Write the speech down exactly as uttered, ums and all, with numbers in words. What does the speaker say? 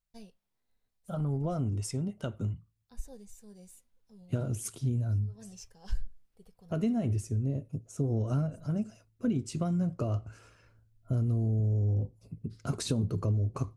はい。あの、ワンですよね、多分。あ、そうです、そうです。もう、いや、好きなそのんです。輪にしか出てこなあ、くて。出ないですよね。そう、あ、そうです。あれがやっぱり一番なんか、あのーアクションとかもかっ